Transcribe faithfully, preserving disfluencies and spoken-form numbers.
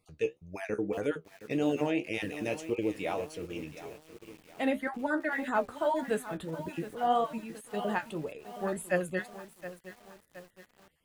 a bit wetter weather in Illinois, and, and that's really what the outlets are leaning to. And if you're wondering how cold this winter will be, well, you still have to wait. Word says there's